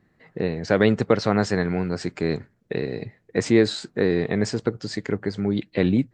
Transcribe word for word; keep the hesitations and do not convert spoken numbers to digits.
Eh, o sea, veinte personas en el mundo, así que eh, eh, sí es, eh, en ese aspecto sí creo que es muy elite.